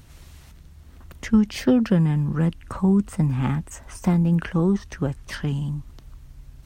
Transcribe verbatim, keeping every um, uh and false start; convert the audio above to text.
Two children in red coats and hats standing close to a train.